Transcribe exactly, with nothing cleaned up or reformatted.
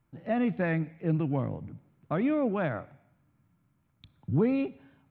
anything in the world. Are you aware? We